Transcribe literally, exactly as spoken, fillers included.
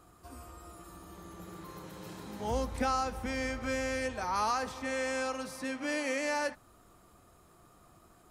مو كافي بالعاشر سبيت